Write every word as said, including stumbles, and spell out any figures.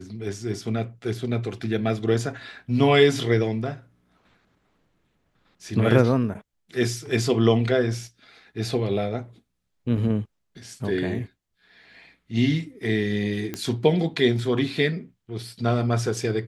Es, es una, es una tortilla más gruesa, no es redonda, No sino es es, redonda. es, es oblonga, es, es ovalada. Ujú. Ok. Este, y eh, supongo que en su origen, pues nada más se hacía de